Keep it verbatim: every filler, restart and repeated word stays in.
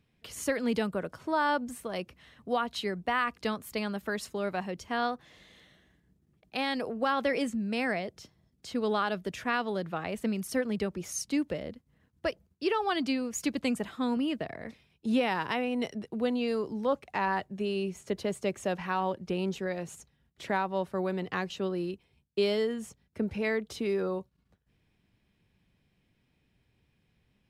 Certainly don't go to clubs, like watch your back, don't stay on the first floor of a hotel. And while there is merit to a lot of the travel advice, I mean, certainly don't be stupid, but you don't want to do stupid things at home either. Yeah, I mean, when you look at the statistics of how dangerous travel for women actually is compared to